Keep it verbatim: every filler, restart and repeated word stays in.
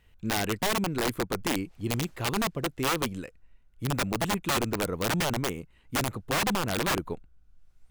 நான் ரிட்டையர்மென்ட் லைஃப பத்தி இனிமே கவலைப்பட தேவையில்ல. இந்த முதலீட்டுல இருந்து வர்ற வருமானமே எனக்கு போதுமான அளவு இருக்கும்.